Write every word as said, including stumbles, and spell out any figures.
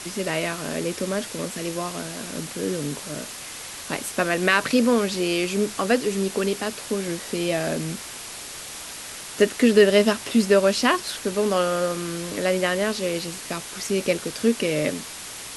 Tu sais d'ailleurs, euh, les tomates, je commence à les voir euh, un peu, donc euh, ouais, c'est pas mal. Mais après, bon, j'ai, je, en fait, je m'y connais pas trop. Je fais... Euh, peut-être que je devrais faire plus de recherches, parce que bon, dans l'année dernière, j'ai essayé de faire pousser quelques trucs et